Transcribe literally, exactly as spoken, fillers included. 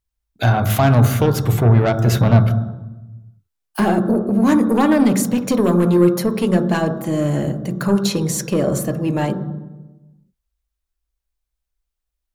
Uh, final thoughts before we wrap this one up? Uh, one one unexpected one when you were talking about the the coaching skills that we might